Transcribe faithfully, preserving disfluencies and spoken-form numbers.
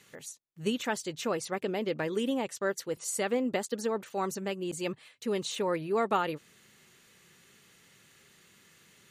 The trusted choice recommended by leading experts with seven best absorbed forms of magnesium to ensure your body